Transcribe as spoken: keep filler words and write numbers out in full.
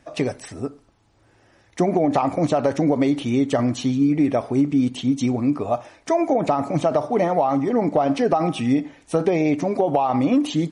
这个词。中共掌控下的中国媒体整齐一律地回避提及文革，中共掌控下的互联网舆论管制当局则对中国网民提